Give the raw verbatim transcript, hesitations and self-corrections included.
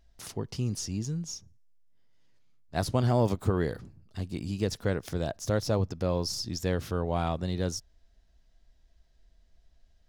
fourteen seasons? That's one hell of a career. I get, he gets credit for that. Starts out with the Bills. He's there for a while. Then he does